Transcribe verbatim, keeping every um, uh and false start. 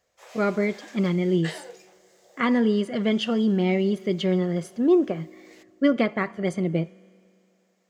Robert and Annalise. Annalise eventually marries the journalist Minka. We'll get back to this in a bit.